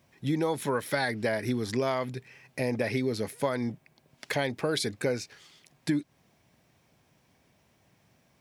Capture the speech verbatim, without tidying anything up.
you know for a fact that he was loved and that he was a fun, kind person, because through